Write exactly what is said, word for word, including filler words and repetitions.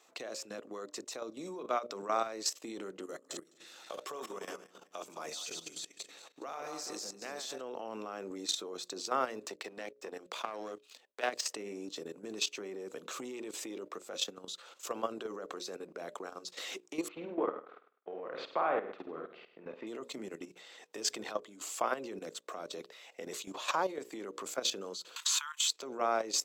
Podcast Network to tell you about the Rise Theater Directory, a program of Maestro Music. Rise is a national online resource designed to connect and empower backstage and administrative and creative theater professionals from underrepresented backgrounds. If you work or aspire to work in the theater community, this can help you find your next project. And if you hire theater professionals, search the Rise